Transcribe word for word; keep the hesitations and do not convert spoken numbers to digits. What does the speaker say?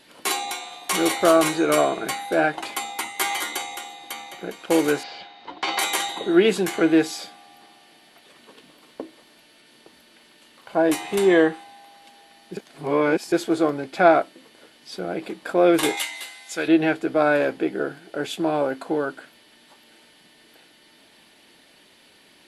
No problems at all. In fact, if I pull this, the reason for this pipe here was this was on the top, so I could close it, so I didn't have to buy a bigger or smaller cork.